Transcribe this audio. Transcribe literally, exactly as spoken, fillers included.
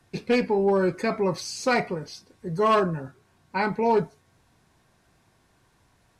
These people were a couple of cyclists, a gardener. I employed